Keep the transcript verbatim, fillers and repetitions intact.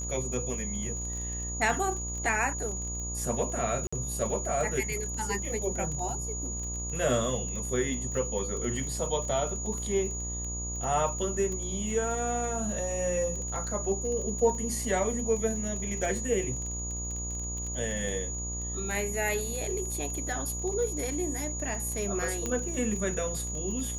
por causa da pandemia. Sabotado? Sabotado, sabotado. Tá querendo falar que foi de propósito? Não, não foi de propósito. Eu digo sabotado porque a pandemia é, acabou com o potencial de governabilidade dele. É... Mas aí ele tinha que dar os pulos dele, né? Pra ser ah, mais... Mas como é que ele vai dar uns pulos